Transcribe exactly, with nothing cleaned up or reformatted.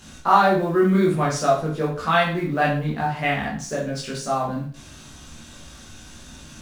"I will remove myself if you'll kindly lend me a hand," said Mister Salvin.